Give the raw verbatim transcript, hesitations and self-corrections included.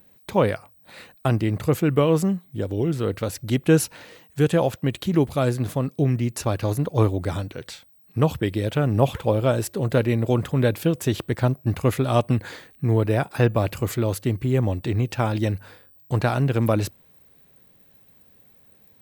teuer. An den Trüffelbörsen, jawohl, so etwas gibt es, wird er oft mit Kilopreisen von um die zweitausend Euro gehandelt. Noch begehrter, noch teurer ist unter den rund hundertvierzig bekannten Trüffelarten nur der Alba-Trüffel aus dem Piemont in Italien, unter anderem weil es